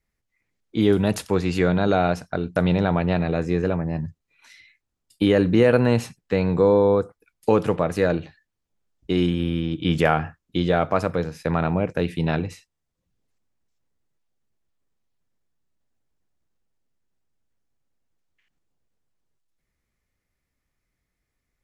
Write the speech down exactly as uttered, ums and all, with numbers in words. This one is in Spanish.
y una exposición a las, al- también en la mañana, a las diez de la mañana. Y el viernes tengo otro parcial y, y ya, y ya pasa pues semana muerta y finales.